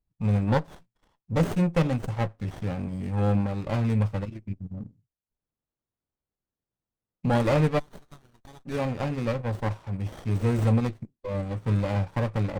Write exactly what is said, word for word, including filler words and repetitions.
من الماتش، بس انت ما انسحبتش يعني. هو ما الاهلي ما خدش بال- ما هو الاهلي بقى، يعني الاهلي لعبها صح، مش زي الزمالك. آه، في الحركه اللي